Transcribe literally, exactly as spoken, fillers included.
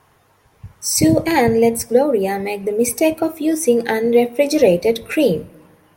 Sue Ann lets Gloria make the mistake of using unrefrigerated cream.